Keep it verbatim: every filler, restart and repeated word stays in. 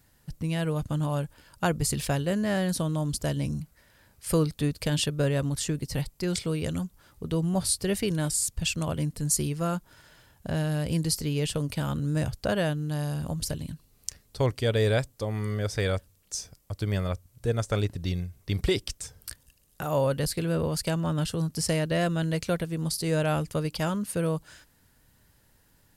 Och att man har arbetstillfällen när en sån omställning fullt ut kanske börjar mot tjugo trettio och slå igenom. Och då måste det finnas personalintensiva eh, industrier som kan möta den eh, omställningen. Tolkar jag dig rätt om jag säger att, att du menar att det är nästan lite din, din plikt? Ja, det skulle väl vara skam annars att inte säga det. Men det är klart att vi måste göra allt vad vi kan för att